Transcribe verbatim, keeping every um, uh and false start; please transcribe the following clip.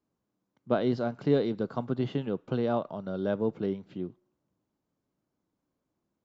but it's unclear if the competition will play out on a level playing field